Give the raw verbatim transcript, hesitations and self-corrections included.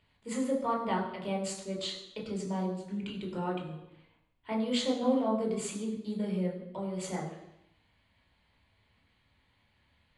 This is a conduct against which it is my duty to guard you, and you shall no longer deceive either him or yourself.